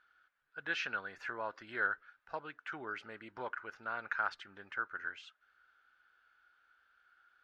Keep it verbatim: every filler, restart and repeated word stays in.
Additionally, throughout the year, public tours may be booked with non-costumed interpreters.